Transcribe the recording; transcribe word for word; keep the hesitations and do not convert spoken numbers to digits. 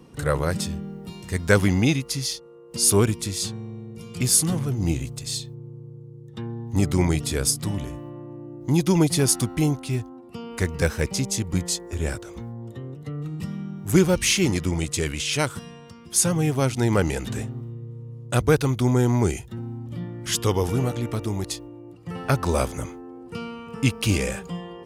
кровати, когда вы миритесь, ссоритесь и снова миритесь. Не думайте о стуле, не думайте о ступеньке, когда хотите быть рядом. Вы вообще не думайте о вещах в самые важные моменты. Об этом думаем мы, чтобы вы могли подумать о главном. IKEA.